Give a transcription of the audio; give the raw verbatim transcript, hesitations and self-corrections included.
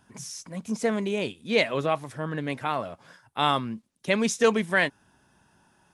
It's nineteen seventy-eight. Yeah, it was off of Herman and Mank Hollow. Um, can we still be friends?